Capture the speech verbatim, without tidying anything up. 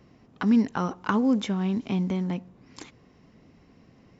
I mean uh I will join and then like